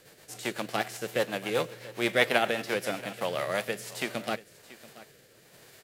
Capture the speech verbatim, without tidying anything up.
It's too complex to fit in a view, we break it out into its own controller. Or if it's too complex